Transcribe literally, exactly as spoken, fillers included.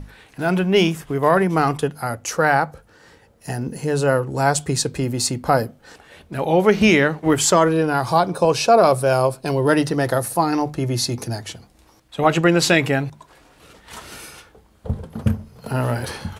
And underneath, we've already mounted our trap, and here's our last piece of P V C pipe. Now over here, we've soldered in our hot and cold shutoff valve, and we're ready to make our final P V C connection. So why don't you bring the sink in? All right,